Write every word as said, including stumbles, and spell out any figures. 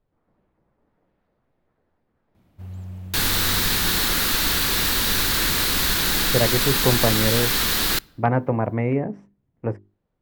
¿Será que tus compañeros van a tomar medidas? Los